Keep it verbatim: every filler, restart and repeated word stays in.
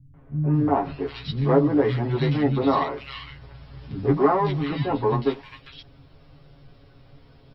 and master who had relations with the Saint Bernard. The grounds of the temple of the